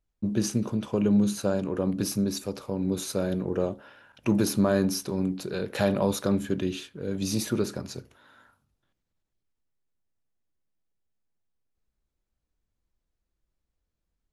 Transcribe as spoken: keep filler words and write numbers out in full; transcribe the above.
ein bisschen Kontrolle muss sein oder ein bisschen Missvertrauen muss sein oder du bist meinst und äh, kein Ausgang für dich. Äh, wie siehst du das Ganze?